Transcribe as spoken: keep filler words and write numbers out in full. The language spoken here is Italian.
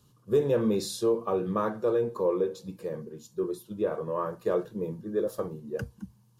Venne ammesso al Magdalen College di Cambridge, dove studiarono anche altri membri della famiglia.